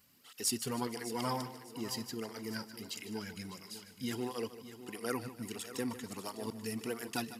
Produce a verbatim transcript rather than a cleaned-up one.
ese título máquina en Guanaban y ese título máquina en Chirimoya aquí en Manos. Y es uno de los primeros microsistemas que tratamos de implementar